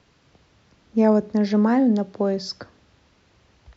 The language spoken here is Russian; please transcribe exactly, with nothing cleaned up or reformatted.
я вот нажимаю на поиск